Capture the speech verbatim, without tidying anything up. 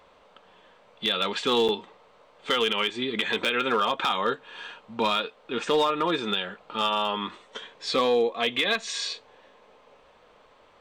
yeah, that was still fairly noisy. Again, better than raw power, but there was still a lot of noise in there. Um, so I guess